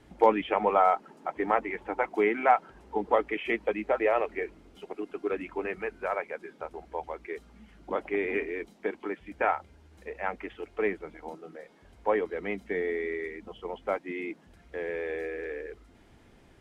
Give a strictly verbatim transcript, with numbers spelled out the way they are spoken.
un po' diciamo la, la tematica è stata quella, con qualche scelta di italiano, che soprattutto quella di Koné e Mezzala, che ha destato un po' qualche, qualche perplessità e anche sorpresa secondo me. Poi ovviamente non sono stati eh,